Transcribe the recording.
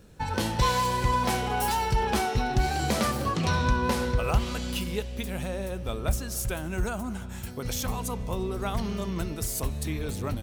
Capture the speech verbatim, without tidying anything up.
Along the quay at Peterhead, the lasses stand around, with the shawls all pulled around them and the saltires running.